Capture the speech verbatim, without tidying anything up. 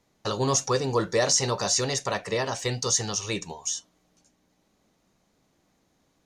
Algunos pueden golpearse en ocasiones para crear acentos en los ritmos.